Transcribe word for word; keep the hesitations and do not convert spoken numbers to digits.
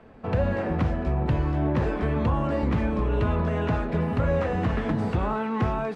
Every morning you love me like a friend. Sunrise